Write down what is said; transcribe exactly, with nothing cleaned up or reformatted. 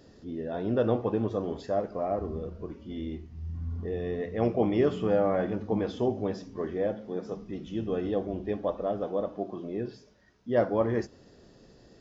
que ainda não podemos anunciar, claro, porque é, é um começo, é, a gente começou com esse projeto, com esse pedido aí algum tempo atrás, agora há poucos meses, e agora já